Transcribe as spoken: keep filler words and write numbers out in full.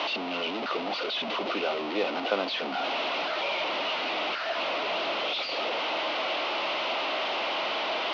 T'imaginez comment ça se popularisait à l'international.